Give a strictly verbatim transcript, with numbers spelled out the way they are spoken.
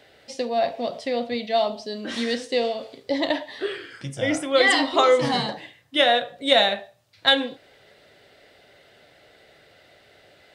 used to work, what, two or three jobs and you were still... Pizza Hut. I used to work yeah, some horrible... Yeah, yeah. And...